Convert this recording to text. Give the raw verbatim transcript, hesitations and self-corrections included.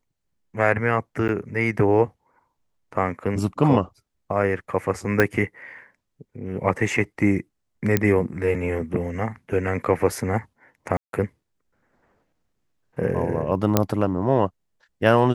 mermi attığı neydi o? Tankın Zıpkın kaf mı? hayır, kafasındaki e, ateş ettiği ne diyor deniyordu ona? Dönen kafasına tankın. Vallahi E, adını hatırlamıyorum ama yani onu